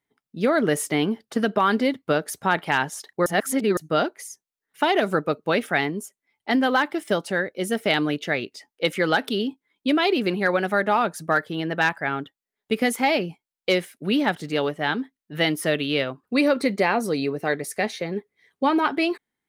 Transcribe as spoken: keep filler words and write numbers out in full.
You're listening to the Bonded Books podcast, where sex is books, fight over book boyfriends, and the lack of filter is a family trait. If you're lucky, you might even hear one of our dogs barking in the background. Because hey, if we have to deal with them, then so do you. We hope to dazzle you with our discussion while not being